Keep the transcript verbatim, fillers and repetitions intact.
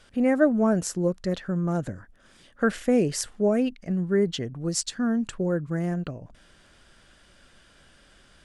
He never once looked at her mother. Her face, white and rigid, was turned toward Randall.